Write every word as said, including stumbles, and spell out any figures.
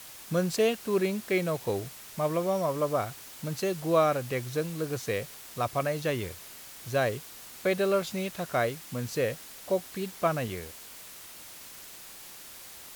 मोनसे टूरिं कैन'खौ माब्लाबा-माब्लाबा मोनसे गुवार डेकजों लोगोसे लाफानाय जायो जाय पैडलर्सनि थाखाय मोनसे 'कॉकपिट' बानायो।